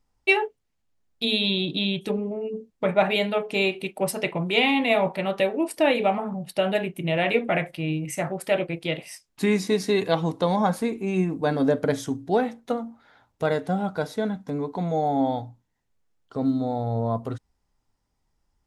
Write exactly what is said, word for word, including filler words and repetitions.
y, y tú pues vas viendo qué, qué cosa te conviene o qué no te gusta y vamos ajustando el itinerario para que se ajuste a lo que quieres. Sí, sí, sí, ajustamos así y bueno, de presupuesto para estas vacaciones tengo como, como